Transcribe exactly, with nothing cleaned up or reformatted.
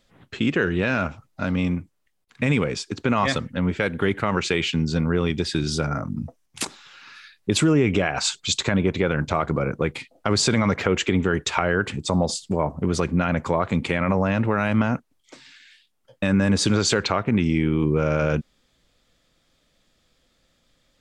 Peter. Yeah. I mean, anyways, it's been awesome. Yeah. And we've had great conversations, and really this is, um, it's really a gas just to kind of get together and talk about it. Like, I was sitting on the couch getting very tired. It's almost, well, it was like nine o'clock in Canada land where I'm at. And then as soon as I start talking to you, uh,